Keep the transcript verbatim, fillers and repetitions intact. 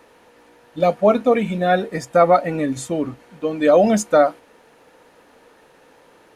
La puerta original estaba en el sur, donde aún está.